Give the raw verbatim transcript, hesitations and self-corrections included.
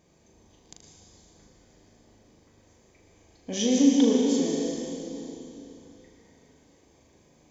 жизнь турции